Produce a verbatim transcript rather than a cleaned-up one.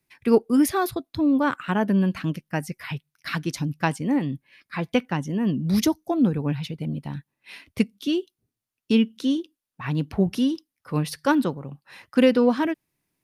그리고 의사소통과 알아듣는 단계까지 갈 가기 전까지는 갈 때까지는 무조건 노력을 하셔야 됩니다. 듣기, 읽기, 많이 보기 그걸 습관적으로. 그래도 하루